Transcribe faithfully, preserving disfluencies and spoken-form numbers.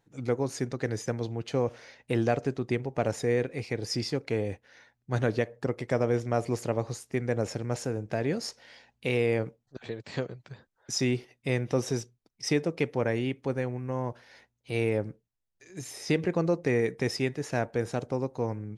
Luego siento que necesitamos mucho el darte tu tiempo para hacer ejercicio que, bueno, ya creo que cada vez más los trabajos tienden a ser más sedentarios. Eh, Definitivamente. sí, entonces siento que por ahí puede uno, eh, siempre y cuando te, te sientes a pensar todo con,